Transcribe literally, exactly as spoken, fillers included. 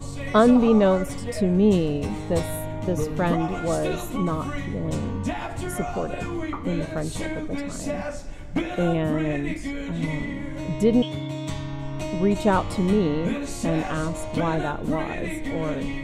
Unbeknownst to me, this this friend was not feeling supported in the friendship at the time, and um, didn't reach out to me and ask why that was, or